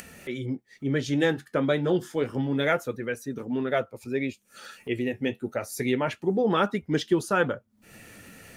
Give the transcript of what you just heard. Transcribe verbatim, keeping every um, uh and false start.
Imaginando que também não foi remunerado, se eu tivesse sido remunerado para fazer isto, evidentemente que o caso seria mais problemático, mas que eu saiba,